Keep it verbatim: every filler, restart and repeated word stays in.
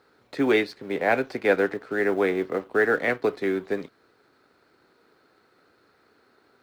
Two waves can be added together to create a wave of greater amplitude than